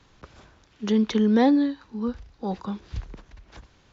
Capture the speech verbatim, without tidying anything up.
джентльмены в окко